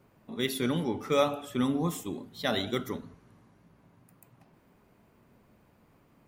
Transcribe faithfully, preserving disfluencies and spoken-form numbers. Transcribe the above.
为水龙骨科水龙骨属下的一个种。